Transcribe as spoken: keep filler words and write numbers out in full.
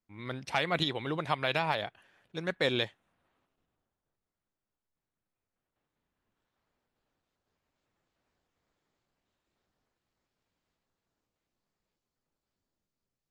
มันใช้มาทีผมไม่รู้มันทำอะไรได้อะเล่นไม่เป็นเลย